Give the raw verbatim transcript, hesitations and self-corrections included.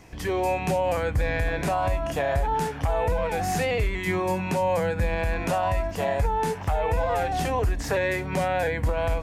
You more than I can. I wanna see you more than I can. I want you to take my breath